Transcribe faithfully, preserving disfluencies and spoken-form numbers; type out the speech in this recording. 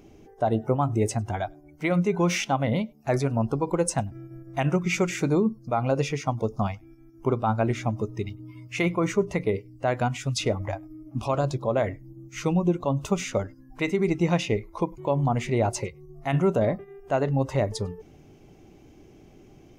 তারই প্রমাণ দিয়েছেন তারা। প্রিয়ন্তী ঘোষ নামে একজন মন্তব্য করেছেন, এন্ড্রু কিশোর শুধু বাংলাদেশের সম্পদ নয়, পুরো বাঙালির সম্পদ তিনি। সেই কৈশোর থেকে তার গান শুনছি আমরা। ভরাট গলার সমুদ্র কণ্ঠস্বর পৃথিবীর ইতিহাসে খুব কম মানুষেরই আছে। এন্ড্রু দা তাদের মধ্যে একজন।